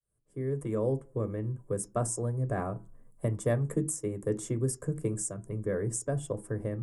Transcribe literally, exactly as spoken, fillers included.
Here the old woman was bustling about, and Jem could see that she was cooking something very special for him.